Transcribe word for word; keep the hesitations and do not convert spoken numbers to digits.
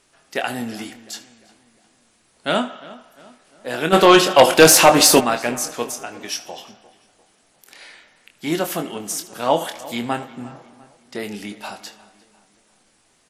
der einen liebt. Ja? Erinnert euch, auch das habe ich so mal ganz kurz angesprochen. Jeder von uns braucht jemanden, der ihn lieb hat.